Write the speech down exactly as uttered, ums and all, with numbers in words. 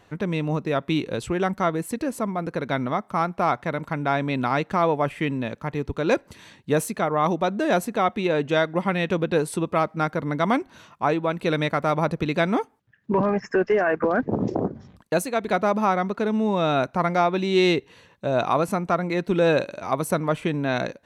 මේ මොහොතේ අපි ශ්‍රී ලංකාවේ සිට සම්බන්ධ කරගන්නවා කාන්තා කැරම් කණ්ඩායමේ නායිකාව වශයෙන් කටයුතු කළ යසිකා රාහුබද්ද. යසිකා අපි ජයග්‍රහණයට ඔබට සුබ ප්‍රාර්ථනා කරන ගමන් ආයුබෝවන් කියලා මේ කතා බහට පිළිගන්නවා. බොහොම ස්තුතියි ආයුබෝවන්. යසිකා අපි කතා බහ ආරම්භ කරමු තරඟාවලියේ අවසන් තරඟය තුල අවසන් වශයෙන්